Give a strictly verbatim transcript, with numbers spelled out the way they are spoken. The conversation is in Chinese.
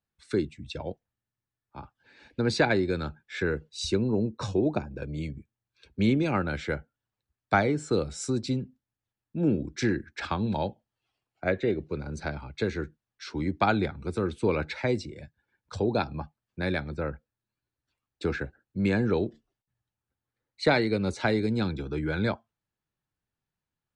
肺咀嚼啊。那么下一个呢是形容口感的谜语，谜面呢是白色丝巾，木质长毛。哎，这个不难猜哈，这是属于把两个字做了拆解。口感嘛，哪两个字？就是绵柔。下一个呢，猜一个酿酒的原料。